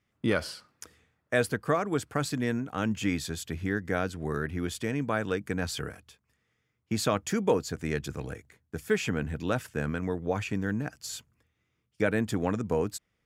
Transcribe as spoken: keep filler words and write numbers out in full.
Yes. As the crowd was pressing in on Jesus to hear God's word, he was standing by Lake Gennesaret. He saw two boats at the edge of the lake. The fishermen had left them and were washing their nets. He got into one of the boats,